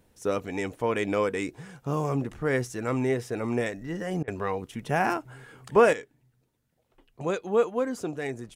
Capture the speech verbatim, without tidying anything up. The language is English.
stuff, and then before they know it, they, oh, I'm depressed and I'm this and I'm that. Just ain't nothing wrong with you, child. But what what what are some things that